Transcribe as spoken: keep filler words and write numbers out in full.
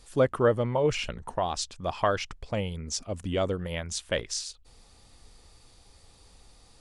flicker of emotion crossed the harsh planes of the other man's face.